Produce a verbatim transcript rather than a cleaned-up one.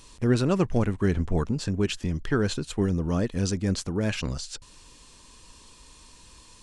There is another point of great importance in which the empiricists were in the right as against the rationalists.